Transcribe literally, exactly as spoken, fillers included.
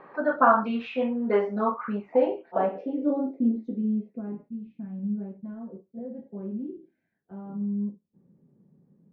For the foundation, there's no creasing. My T-zone seems to be slightly shiny right now. It's a little bit oily. Um,